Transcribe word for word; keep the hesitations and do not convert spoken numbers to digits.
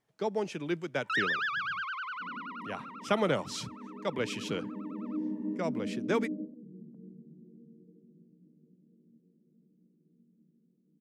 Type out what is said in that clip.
God wants you to live with that feeling. Yeah, someone else. God bless you, sir. God bless you. There'll be